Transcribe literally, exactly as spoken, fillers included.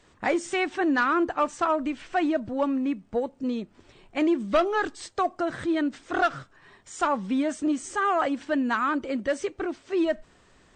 Hy sê vanaand, al sal die vyeboom nie bot nie, en die wingerdstokke geen vrug sal wees nie, sal hy vanaand, en dis die profeet,